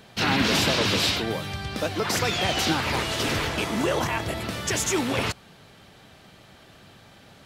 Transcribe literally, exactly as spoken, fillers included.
Time to settle the score. But looks like that's not happening. It will happen. Just you wait.